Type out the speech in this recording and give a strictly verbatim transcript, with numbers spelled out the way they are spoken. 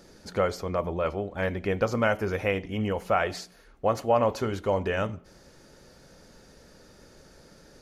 It goes to another level. And again, doesn't matter if there's a hand in your face. Once one or two has gone down,